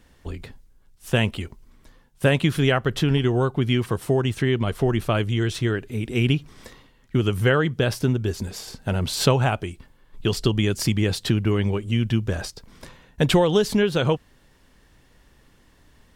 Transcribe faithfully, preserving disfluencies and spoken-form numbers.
League. Thank you. Thank you for the opportunity to work with you for forty-three of my forty-five years here at eight eighty. You are the very best in the business, and I'm so happy you'll still be at C B S two doing what you do best. And to our listeners, I hope